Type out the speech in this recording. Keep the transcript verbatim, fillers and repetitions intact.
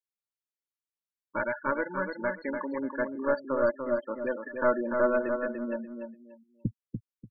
Para Habermas, la acción comunicativa es toda acción social que está orientada al entendimiento.